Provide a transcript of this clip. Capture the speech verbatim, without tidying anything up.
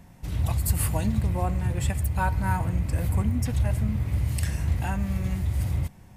auch zu Freunden gewordene Geschäftspartner und äh, Kunden zu treffen. Ähm,